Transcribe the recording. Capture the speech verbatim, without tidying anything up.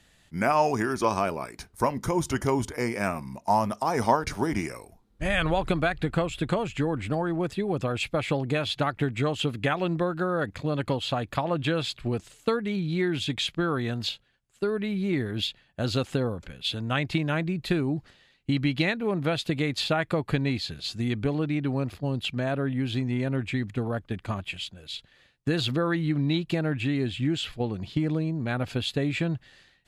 Now here's a highlight from Coast to Coast A M on iHeartRadio. And welcome back to Coast to Coast. George Noory with you with our special guest, Doctor Joseph Gallenberger, a clinical psychologist with thirty years experience, thirty years as a therapist. In nineteen ninety-two, he began to investigate psychokinesis, the ability to influence matter using the energy of directed consciousness. This very unique energy is useful in healing, manifestation,